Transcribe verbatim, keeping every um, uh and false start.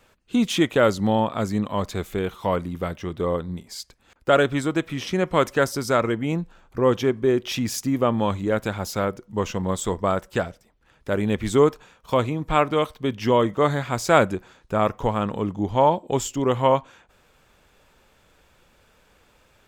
هیچ یک از ما از این عاطفه خالی و جدا نیست. در اپیزود پیشین پادکست ذره‌بین راجع به چیستی و ماهیت حسد با شما صحبت کردیم. در این اپیزود خواهیم پرداخت به جایگاه حسد در کهن الگوها، اسطوره‌ها